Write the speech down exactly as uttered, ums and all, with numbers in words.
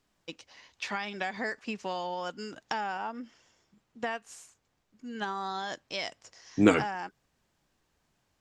like trying to hurt people, and um, that's not it. No. Um,